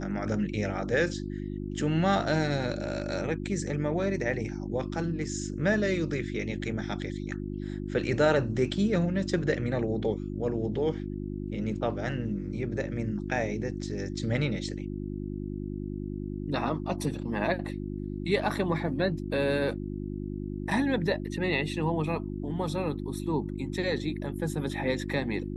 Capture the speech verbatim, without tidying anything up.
معظم الإيرادات. ثم آه، ركز الموارد عليها وقلص ما لا يضيف يعني قيمة حقيقية. فالإدارة الذكية هنا تبدأ من الوضوح، والوضوح يعني طبعا يبدأ من قاعدة ثمانين عشرين. نعم، أتفق معك يا أخي محمد. أه هل مبدأ ثمانية وعشرين هو مجرد هو مجرد أسلوب إنتاجي أم فلسفة حياة كاملة؟